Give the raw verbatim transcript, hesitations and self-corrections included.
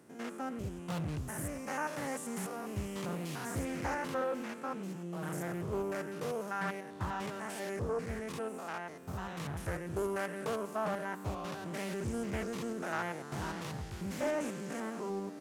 Never do, never do,